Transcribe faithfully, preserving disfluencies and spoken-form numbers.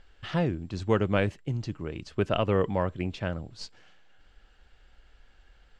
How does word of mouth integrate with other marketing channels?